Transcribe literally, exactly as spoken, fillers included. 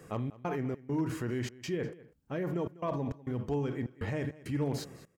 I'm not in the mood for this shit. I have no problem putting a bullet in your head if you don't